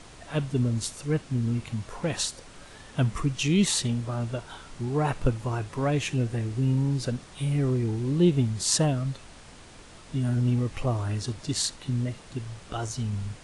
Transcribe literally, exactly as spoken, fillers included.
abdomens threateningly compressed, and producing by the rapid vibration of their wings an aerial living sound, the only reply is a disconnected buzzing